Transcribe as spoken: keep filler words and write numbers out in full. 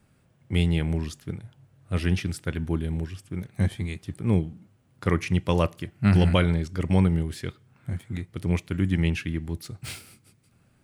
менее мужественны, а женщины стали более мужественны. Офигеть. Типа, ну, короче, неполадки uh-huh. глобальные с гормонами у всех. Офигеть. Потому что люди меньше ебутся.